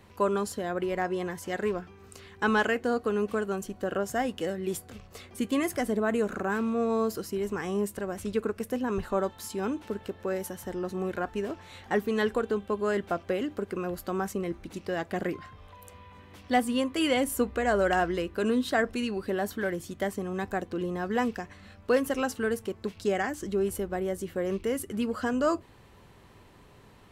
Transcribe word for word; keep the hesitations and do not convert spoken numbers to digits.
cono se abriera bien hacia arriba. Amarré todo con un cordoncito rosa y quedó listo. Si tienes que hacer varios ramos o si eres maestra o así, yo creo que esta es la mejor opción porque puedes hacerlos muy rápido. Al final corté un poco del papel porque me gustó más sin el piquito de acá arriba. La siguiente idea es súper adorable. Con un Sharpie dibujé las florecitas en una cartulina blanca. Pueden ser las flores que tú quieras, yo hice varias diferentes, dibujando